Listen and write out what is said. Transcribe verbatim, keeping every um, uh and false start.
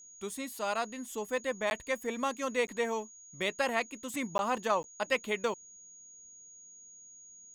ਤੁਸੀਂ ਸਾਰਾ ਦਿਨ ਸੋਫੇ 'ਤੇ ਬੈਠ ਕੇ ਫਿਲਮਾਂ ਕਿਉਂ ਦੇਖਦੇ ਹੋ? ਬਿਹਤਰ ਹੈ ਕਿ ਤੁਸੀਂ ਬਾਹਰ ਜਾਓ ਅਤੇ ਖੇਡੋ!